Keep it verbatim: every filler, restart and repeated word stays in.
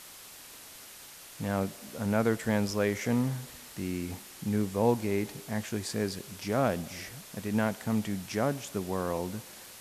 Now, another translation, the New Vulgate, actually says judge. I did not come to judge the world,